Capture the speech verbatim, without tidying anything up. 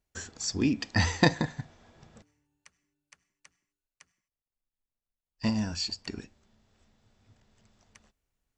Sweet. And let's just do it.